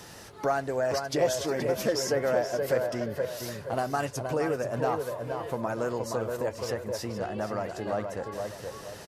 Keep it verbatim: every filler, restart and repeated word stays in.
Brando-esque gesturing with his cigarette at fifteen, and I managed to play with it enough for my little sort of thirty second scene that I never actually liked it.